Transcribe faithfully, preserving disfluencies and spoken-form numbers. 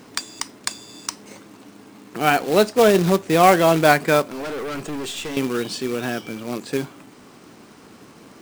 Alright, well let's go ahead and hook the argon back up and let it run through this chamber and see what happens. Want to?